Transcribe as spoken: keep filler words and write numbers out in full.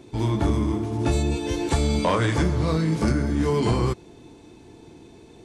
Haydi haydi yola.